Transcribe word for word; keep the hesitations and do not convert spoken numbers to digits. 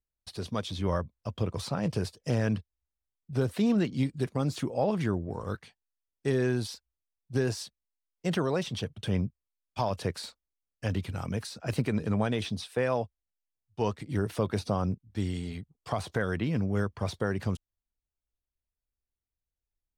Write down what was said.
as much as you are a political scientist. And the theme that you that runs through all of your work is this interrelationship between politics and economics. I think in, in the Why Nations Fail book, you're focused on the prosperity and where prosperity comes